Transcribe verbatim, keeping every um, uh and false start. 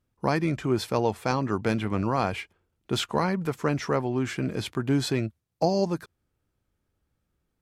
writing to his fellow founder Benjamin Rush, described the French Revolution as producing all the